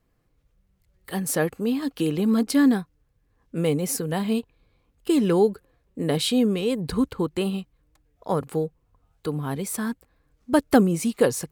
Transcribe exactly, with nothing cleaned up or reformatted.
Concert میں اکیلے مت جانا۔ میں نے سنا ہے کہ لوگ نشے میں دھت ہوتے ہیں اور وہ تمہارے ساتھ بدتمیزی کر سکتے ہیں۔